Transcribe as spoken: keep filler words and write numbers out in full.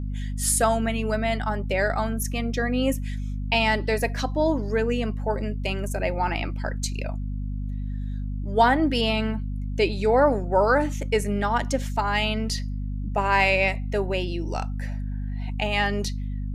so many women on their own skin journeys. And there's a couple really important things that I want to impart to you. One being that your worth is not defined by the way you look. And